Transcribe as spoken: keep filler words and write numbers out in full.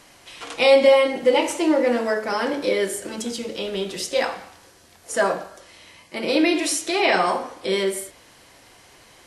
And then the next thing we're going to work on is I'm going to teach you an A major scale. So an A major scale is